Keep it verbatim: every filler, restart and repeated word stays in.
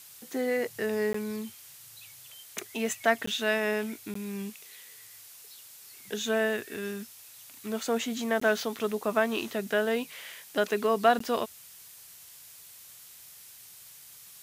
Ty, ym, jest tak, że, ym, że y, no sąsiedzi nadal są produkowani i tak dalej, dlatego bardzo